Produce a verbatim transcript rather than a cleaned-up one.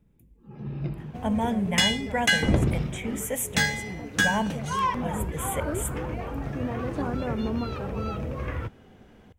Among nine brothers and two sisters, Raman was the sixth.